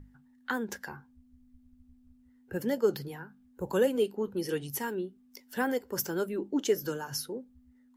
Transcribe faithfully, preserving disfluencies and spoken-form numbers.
Antka. Pewnego dnia, po kolejnej kłótni z rodzicami, Franek postanowił uciec do lasu,